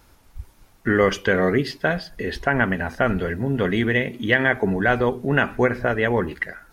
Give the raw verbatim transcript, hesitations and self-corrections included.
Los terroristas están amenazando el mundo libre y han acumulado una fuerza diabólica.